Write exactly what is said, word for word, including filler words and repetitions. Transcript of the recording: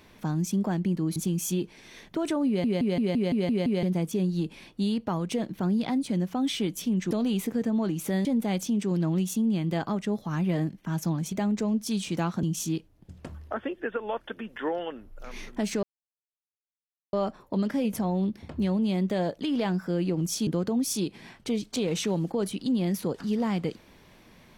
防新冠病毒信息，多种语言语言语言语言语言语言正在建议以保证防疫安全的方式庆祝。总理斯科特·莫里森正在庆祝农历新年的澳洲华人发送了信当中汲取到很信息。他说，我们可以从牛年的力量和勇气很多东西，这这也是我们过去一年所依赖的。